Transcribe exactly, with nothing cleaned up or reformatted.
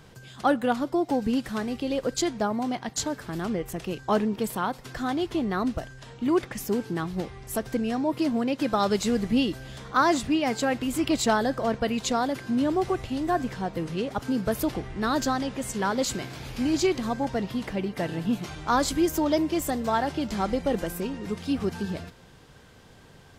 और ग्राहकों को भी खाने के लिए उचित दामों में अच्छा खाना मिल सके और उनके साथ खाने के नाम पर लूट खसूट न हो। सख्त नियमों के होने के बावजूद भी आज भी एच आर टी सी के चालक और परिचालक नियमों को ठेंगा दिखाते हुए अपनी बसों को ना जाने किस लालच में निजी ढाबों पर ही खड़ी कर रहे हैं। आज भी सोलन के सनवारा के ढाबे पर बसें रुकी होती है।